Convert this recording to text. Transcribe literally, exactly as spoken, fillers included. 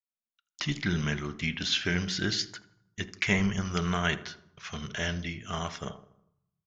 Titelmelodie des Films ist "It Came in the Night" von Andy Arthur.